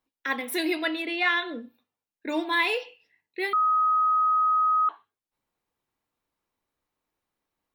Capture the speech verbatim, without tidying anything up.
อ่านหนังสือพิมพ์วันนี้หรือยังรู้ไหมเรื่อง